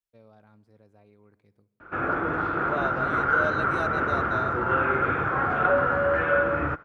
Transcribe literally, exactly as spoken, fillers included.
आराम से रज़ाई ओढ़ के तो वाह भाई, ये तो अलग ही आनंद आता है।